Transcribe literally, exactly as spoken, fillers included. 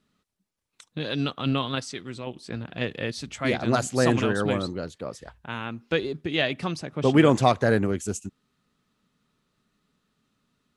Not, not unless it results in a, it's a trade. Yeah, unless Landry or one of them guys goes. Yeah. Um, but but yeah, it comes to that question. But we don't talk that into existence.